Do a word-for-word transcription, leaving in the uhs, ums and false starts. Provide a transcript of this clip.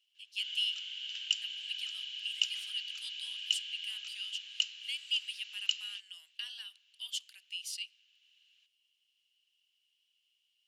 Γιατί, να πούμε και εδώ, είναι διαφορετικό το να σου πει κάποιος δεν είμαι για παραπάνω, αλλά όσο κρατήσει.